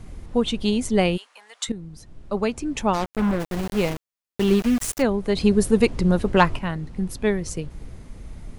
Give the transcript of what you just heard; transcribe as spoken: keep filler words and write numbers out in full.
Portuguese lay in the tombs, awaiting trial for more than a year, believing still that he was the victim of a Black Hand conspiracy.